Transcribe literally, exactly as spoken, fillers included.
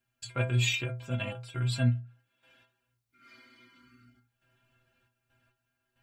by the ship, then answers, and